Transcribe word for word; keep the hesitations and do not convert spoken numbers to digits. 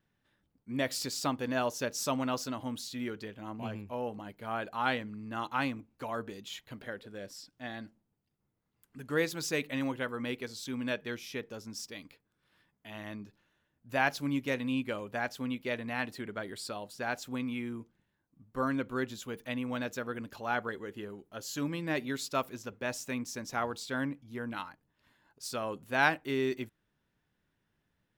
next to something else that someone else in a home studio did. And I'm mm-hmm. like, oh my God, I am not, I am garbage compared to this. And the greatest mistake anyone could ever make is assuming that their shit doesn't stink. And that's when you get an ego. That's when you get an attitude about yourselves. That's when you burn the bridges with anyone that's ever going to collaborate with you. Assuming that your stuff is the best thing since Howard Stern, you're not. So that is... If